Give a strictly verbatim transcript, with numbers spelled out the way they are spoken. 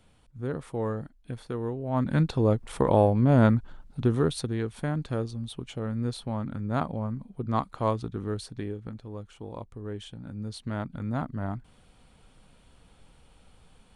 Therefore, if there were one intellect for all men, the diversity of phantasms which are in this one and that one would not cause a diversity of intellectual operation in this man and that man.